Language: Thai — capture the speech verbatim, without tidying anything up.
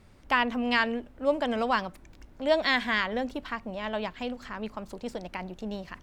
การทำงานร่วมกันระหว่างเรื่องอาหารเรื่องที่พักอย่างเงี้ยเราอยากให้ลูกค้ามีความสุขที่สุดในการอยู่ที่นี่ค่ะ